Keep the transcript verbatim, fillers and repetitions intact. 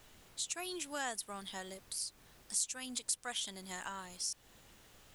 Strange words were on her lips, a strange expression in her eyes.